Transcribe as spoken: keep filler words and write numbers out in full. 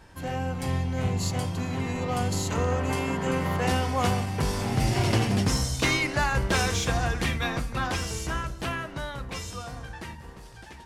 Faire une ceinture solide, faire-moi qui l'attache à lui-même à sa femme un beau soir.